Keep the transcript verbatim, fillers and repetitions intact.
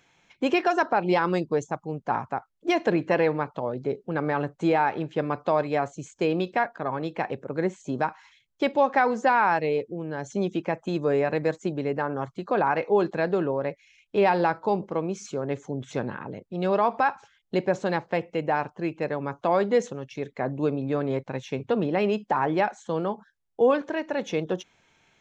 Di che cosa parliamo in questa puntata? Di artrite reumatoide, una malattia infiammatoria sistemica, cronica e progressiva che può causare un significativo e irreversibile danno articolare, oltre a dolore e alla compromissione funzionale. In Europa le persone affette da artrite reumatoide sono circa due milioni e trecentomila, in Italia sono oltre trecentocinquanta.